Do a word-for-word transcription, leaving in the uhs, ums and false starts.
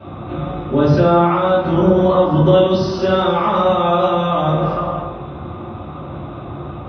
وساعاته أفضل الساعات